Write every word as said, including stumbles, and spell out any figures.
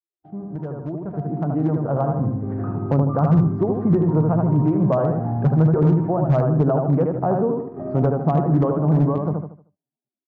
mit der Botschaft des Evangeliums erreichen. Und da sind so viele interessante Ideen bei, das möchte ich euch nicht vorenthalten. Wir laufen jetzt also zu einer Zeit, wo die Leute noch in den Workshops